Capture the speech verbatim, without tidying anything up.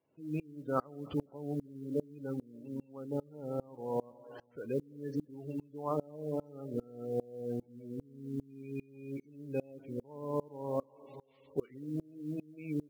إني دعوت قومي ليلا ونهارا فلم يزدهم دعائي إلا فرارا وإني